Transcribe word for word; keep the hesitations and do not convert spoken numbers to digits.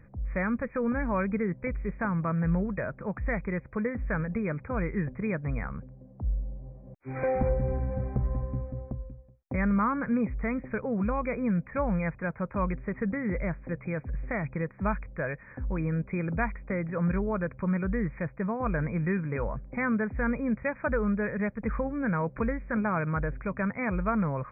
Fem personer har gripits i samband med mordet och säkerhetspolisen deltar i utredningen. En man misstänks för olaga intrång efter att ha tagit sig förbi S V T:s säkerhetsvakter och in till backstageområdet på Melodifestivalen i Luleå. Händelsen inträffade under repetitionerna och polisen larmades klockan elva noll sju.